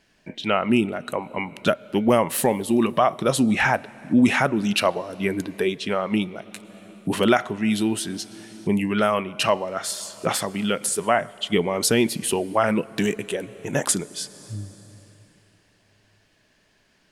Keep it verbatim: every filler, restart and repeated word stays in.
Do you know what I mean? Like, I'm, I'm that, the where I'm from is all about, because that's all we had. All we had was each other at the end of the day. Do you know what I mean? Like, with a lack of resources, when you rely on each other, that's that's how we learn to survive. Do you get what I'm saying to you? So why not do it again in excellence? Mm.